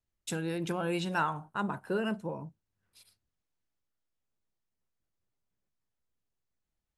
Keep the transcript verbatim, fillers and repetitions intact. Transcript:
De um idioma original. Ah, bacana, pô.